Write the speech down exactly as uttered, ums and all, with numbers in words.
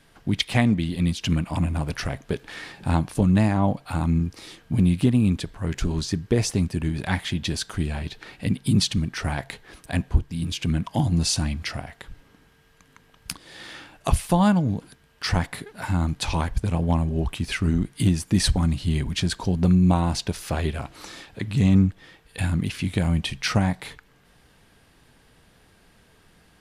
which can be an instrument on another track. But um, for now, um, when you're getting into Pro Tools, the best thing to do is actually just create an instrument track and put the instrument on the same track. A final track um, type that I want to walk you through is this one here, which is called the master fader. Again, um, if you go into track,